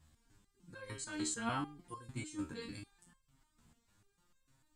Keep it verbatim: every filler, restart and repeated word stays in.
dahil sa isang orientation training.